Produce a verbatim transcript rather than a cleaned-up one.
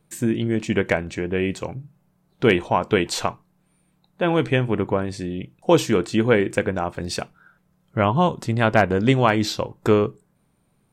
似音乐剧的感觉的一种对话对唱，但因为篇幅的关系，或许有机会再跟大家分享。然后今天要带来的另外一首歌